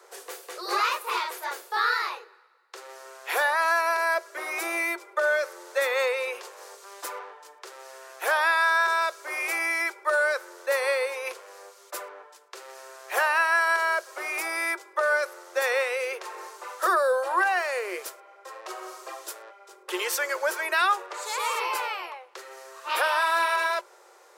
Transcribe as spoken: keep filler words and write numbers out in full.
Let's have some fun! Happy birthday! Happy birthday! Happy birthday! Hooray! Can you sing it with me now? Sure! Happy